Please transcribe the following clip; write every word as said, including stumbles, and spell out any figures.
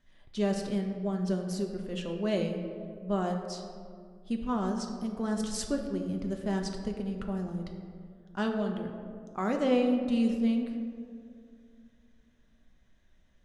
just in one's own superficial way, but... He paused and glanced swiftly into the fast-thickening twilight. I wonder, are they, do you think?